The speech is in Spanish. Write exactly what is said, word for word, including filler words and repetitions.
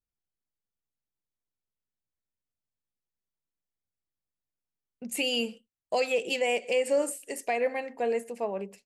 Sí. Oye, y de esos Spider-Man, ¿cuál es tu favorito?